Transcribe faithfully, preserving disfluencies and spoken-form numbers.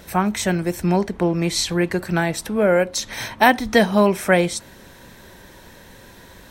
function with multiple misrecognized words added the whole phrase